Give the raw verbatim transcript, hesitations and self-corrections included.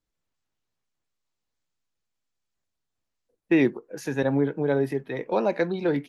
Sí, se sería muy, muy raro decirte, hola Camilo, ¿y